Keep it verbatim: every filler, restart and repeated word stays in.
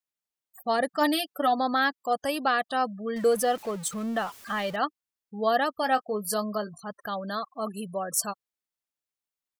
फर्कने क्रममा कतैबाट बुलडोजरको झुन्ड आएर वरपरको जङ्गल भत्काउन अघि बढ्छ।